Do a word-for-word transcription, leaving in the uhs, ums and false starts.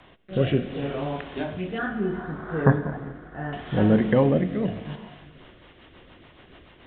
Push it. Yeah. My dad used to do... Uh, well, let it go, let it go.